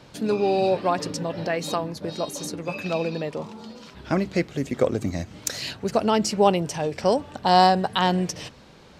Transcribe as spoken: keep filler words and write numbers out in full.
From the war right up to modern day songs with lots of sort of rock and roll in the middle. How many people have you got living here? We've got ninety-one in total, um, and